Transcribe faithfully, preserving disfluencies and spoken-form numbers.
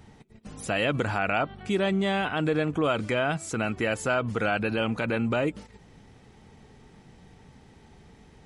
Saya berharap kiranya Anda dan keluarga senantiasa berada dalam keadaan baik